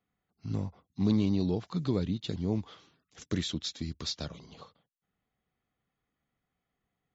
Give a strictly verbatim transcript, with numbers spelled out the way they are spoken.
Но мне неловко говорить о нем в присутствии посторонних.